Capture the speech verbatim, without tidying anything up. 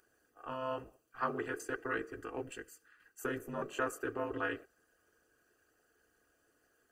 um, how we have separated the objects. So it's not just about like